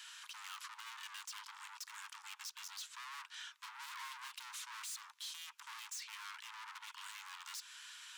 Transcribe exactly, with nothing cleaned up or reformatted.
looking out for them, and that's ultimately what's going to have to lead this business forward. But we are looking for some key points here in order to be able to hang on to this.